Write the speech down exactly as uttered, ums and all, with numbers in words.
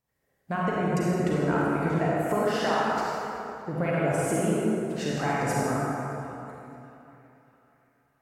Not that you didn't do enough, because that first shot, your brain will see, you should practice more.